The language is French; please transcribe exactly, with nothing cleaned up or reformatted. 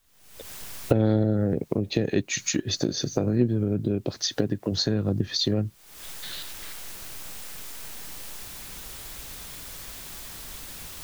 Euh, ok, et tu, tu, ça, ça t'arrive de, de participer à des concerts, à des festivals?